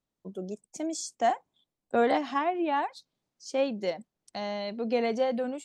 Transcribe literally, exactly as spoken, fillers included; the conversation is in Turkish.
oldu. Gittim işte. Böyle her yer şeydi. E, bu geleceğe dönüş